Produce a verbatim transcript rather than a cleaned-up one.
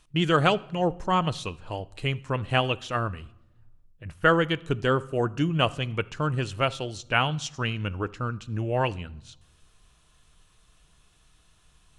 Neither help nor promise of help came from Halleck's army, and Farragut could therefore do nothing but turn his vessels downstream and return to New Orleans.